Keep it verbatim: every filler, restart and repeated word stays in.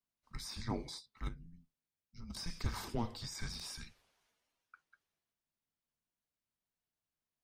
Le silence, la nuit, je ne sais quel froid qui saisissait.